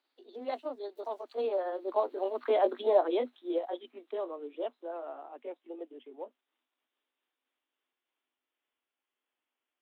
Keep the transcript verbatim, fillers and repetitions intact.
J'ai eu la chance de, de rencontrer, euh, de rencontrer Adrien Ariès, qui est agriculteur dans le Gers, là, à quinze kilomètres de chez moi.